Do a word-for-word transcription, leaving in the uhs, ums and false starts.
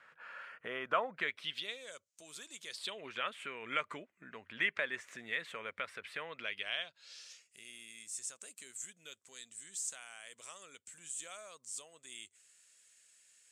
Et donc, qui vient poser des questions aux gens sur locaux, donc les Palestiniens, sur la perception de la guerre. Et c'est certain que, vu de notre point de vue, ça ébranle plusieurs, disons, des...